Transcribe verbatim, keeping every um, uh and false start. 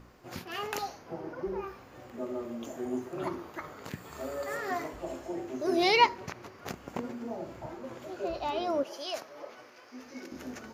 有鱼的，哎，有鱼。